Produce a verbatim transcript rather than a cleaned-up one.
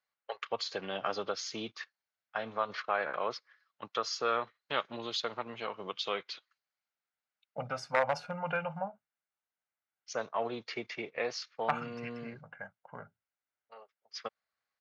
Und trotzdem, ne, also das sieht einwandfrei aus. Und das, äh, ja, muss ich sagen, hat mich auch überzeugt. Und das war was für ein Modell nochmal? Das ist ein Audi T T S von Ach, ein T T, okay, cool.